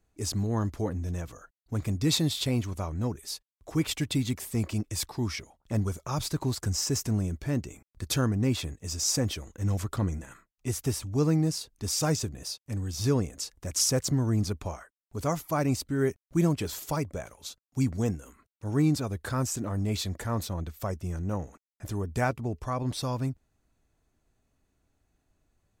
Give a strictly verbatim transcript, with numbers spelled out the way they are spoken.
is more important than ever. When conditions change without notice, quick strategic thinking is crucial. And with obstacles consistently impending, determination is essential in overcoming them. It's this willingness, decisiveness, and resilience that sets Marines apart. With our fighting spirit, we don't just fight battles, we win them. Marines are the constant our nation counts on to fight the unknown. And through adaptable problem solving,